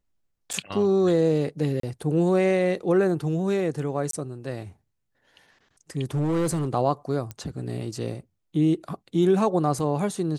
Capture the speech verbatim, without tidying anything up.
아, 네. 축구에, 네네, 동호회, 원래는 동호회에 들어가 있었는데, 그 동호회에서는 나왔고요. 최근에 이제 일, 일하고 나서 할 수 있는